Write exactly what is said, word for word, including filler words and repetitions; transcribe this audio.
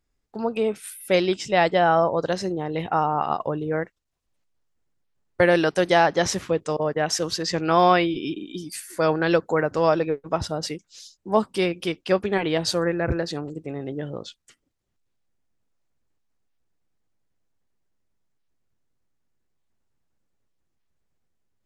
como que Félix le haya dado otras señales a, a Oliver, pero el otro ya, ya se fue todo, ya se obsesionó y, y- y fue una locura todo lo que pasó así. ¿Vos qué, qué, qué opinarías sobre la relación que tienen ellos dos?